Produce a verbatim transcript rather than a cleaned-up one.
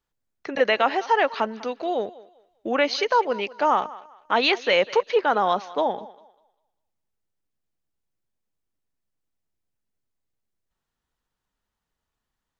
근데 내가 회사를 관두고 오래 쉬다 보니까 아이에스에프피가 나왔어.